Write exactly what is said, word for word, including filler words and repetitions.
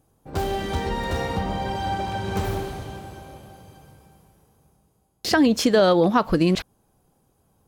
上一期的文化苦丁